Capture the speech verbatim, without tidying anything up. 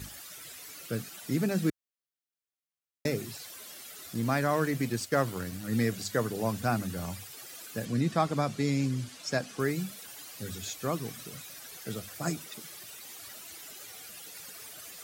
But even as we days, you might already be discovering, or you may have discovered a long time ago, that when you talk about being set free, there's a struggle to it. There's a fight to it.